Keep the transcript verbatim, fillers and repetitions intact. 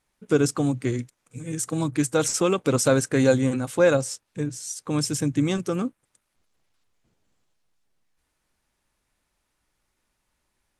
pero es como que, es como que estar solo, pero sabes que hay alguien afuera. Es es como ese sentimiento, ¿no?